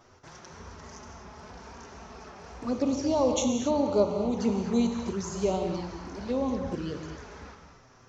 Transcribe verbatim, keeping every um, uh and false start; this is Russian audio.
Мы, друзья, очень долго будем быть друзьями. Или он бред?